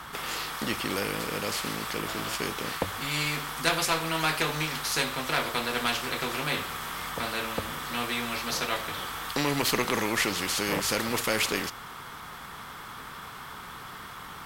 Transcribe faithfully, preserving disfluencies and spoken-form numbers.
E aquilo era, era assim, aquela coisa feita. E dava-se algum nome àquele milho que se encontrava quando era mais aquele vermelho? Quando era um, não havia umas maçarocas? Umas maçarocas roxas, isso, isso era uma festa. Isso.